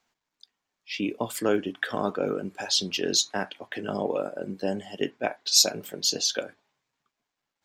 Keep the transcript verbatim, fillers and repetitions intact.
She offloaded cargo and passengers at Okinawa and then headed back to San Francisco.